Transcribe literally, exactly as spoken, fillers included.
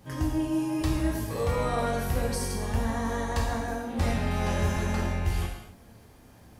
Clear for the first time.